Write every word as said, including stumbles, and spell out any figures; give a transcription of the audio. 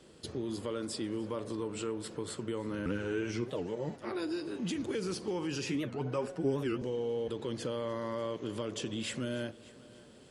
Zespół z Walencji był bardzo dobrze usposobiony rzutowo, ale dziękuję zespołowi, że się nie poddał w połowie, bo do końca walczyliśmy.